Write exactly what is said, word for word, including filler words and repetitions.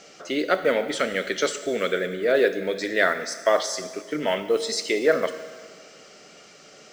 abbiamo bisogno che ciascuno delle migliaia di mozilliani sparsi in tutto il mondo si schieri al nostro